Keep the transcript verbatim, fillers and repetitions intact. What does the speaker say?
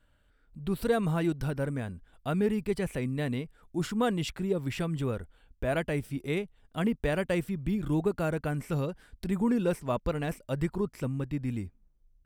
दुसऱ्या महायुद्धादरम्यान, अमेरिकेच्या सैन्याने उष्मा निष्क्रिय विषमज्वर, पॅराटाइफी ए आणि पॅराटाइफी बी रोगकारकांसह त्रिगुणी लस वापरण्यास अधिकृत संमती दिली.